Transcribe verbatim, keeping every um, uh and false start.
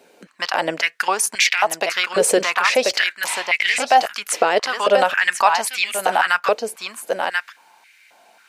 mit einem der größten Staatsbegräbnisse der Geschichte. Elisabeth die Zweite wurde nach einem Gottesdienst in einer Gottesdienst in einer